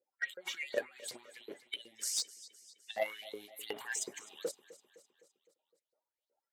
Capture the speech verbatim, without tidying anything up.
appreciate the Myers Martin is a fantastic novel.